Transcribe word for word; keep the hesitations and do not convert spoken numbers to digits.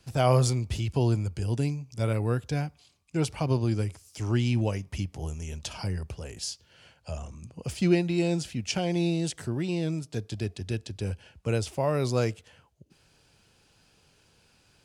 a thousand people in the building that I worked at, there was probably like three white people in the entire place. Um, a few Indians, a few Chinese, Koreans, da, da, da, da, da, da. But as far as like